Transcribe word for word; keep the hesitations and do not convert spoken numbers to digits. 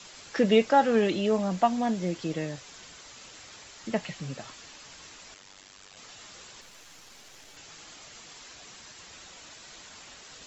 그 밀가루를 이용한 빵 만들기를 시작했습니다.